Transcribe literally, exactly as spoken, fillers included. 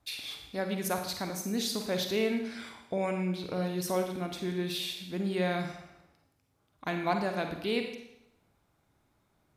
ja, wie gesagt, ich kann das nicht so verstehen und äh, ihr solltet natürlich, wenn ihr einen Wanderer begebt,